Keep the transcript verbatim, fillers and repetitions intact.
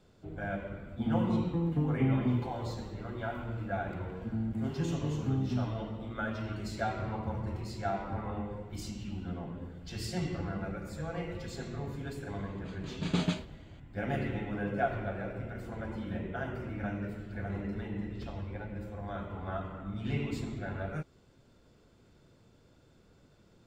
In ogni tour, in ogni concept, in ogni album di Dario non ci sono solo, diciamo, immagini che si aprono, porte che si aprono e si chiudono, c'è sempre una narrazione e c'è sempre un filo estremamente preciso. Per me, che vengo dal teatro, dalle arti performative, anche di grande, prevalentemente diciamo di grande formato, ma mi leggo sempre alla narrazione.